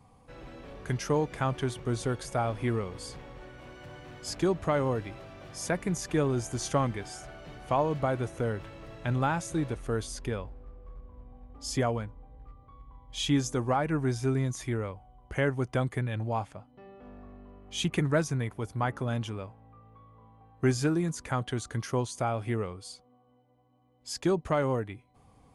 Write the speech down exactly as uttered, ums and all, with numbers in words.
Control counters Berserk-style heroes. Skill priority. Second skill is the strongest, followed by the third, and lastly the first skill. Xiaowen. She is the Rider Resilience hero, paired with Duncan and Wafa. She can resonate with Michelangelo. Resilience counters control-style heroes. Skill priority.